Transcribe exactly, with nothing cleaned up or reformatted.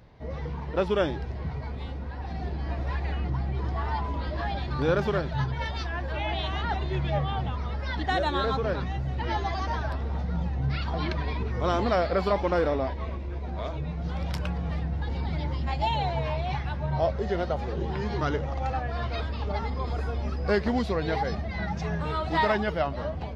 restaurant yi les restaurant yi restaurant yi voilà mina restaurant ko na ira la ah ije ngata fo yi male eh ki bu soro nyafe ku tara nyafe am fa